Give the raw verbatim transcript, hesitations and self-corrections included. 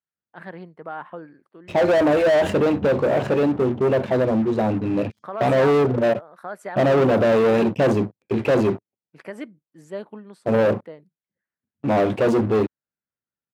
اخر هنت بقى، حاول تقول لي. حاجة، ما هي آخر أنت آخر أنت قلت لك حاجة منبوذة عند الناس. خلاص أنا يا عم، أقول خلاص يا عم. أنا أقول بقى الكذب الكذب الكذب ازاي كل نص مرة اه التاني؟ ما هو الكذب